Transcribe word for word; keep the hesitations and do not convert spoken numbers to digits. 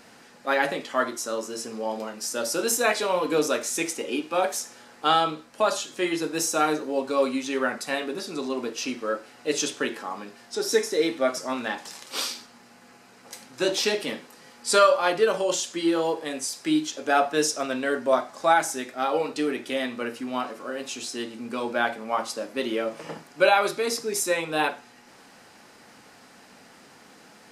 Like, I think Target sells this in Walmart and stuff. So this is actually only goes like six to eight bucks. Um, plus figures of this size will go usually around ten, but this one's a little bit cheaper. It's just pretty common. So six to eight bucks on that. The chicken. So I did a whole spiel and speech about this on the Nerd Block Classic. I won't do it again, but if you want, if you're interested, you can go back and watch that video. But I was basically saying that